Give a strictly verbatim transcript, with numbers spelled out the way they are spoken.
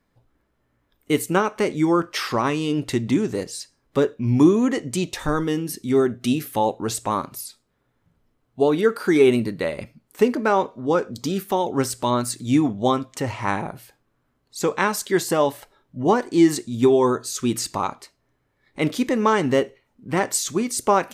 It's not that you're trying to do this, but mood determines your default response. While you're creating today, think about what default response you want to have. So ask yourself, what is your sweet spot? And keep in mind that that sweet spot